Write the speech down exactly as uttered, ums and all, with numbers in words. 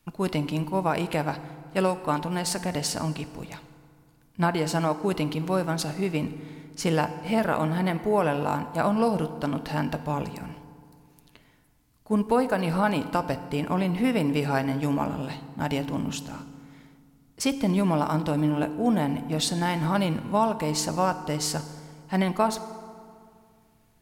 Kuitenkin kova ikävä ja loukkaantuneessa kädessä on kipuja. Nadia sanoo kuitenkin voivansa hyvin, sillä Herra on hänen puolellaan ja on lohduttanut häntä paljon. Kun poikani Hani tapettiin, olin hyvin vihainen Jumalalle, Nadia tunnustaa. Sitten Jumala antoi minulle unen, jossa näin Hanin valkeissa vaatteissa, hänen kas...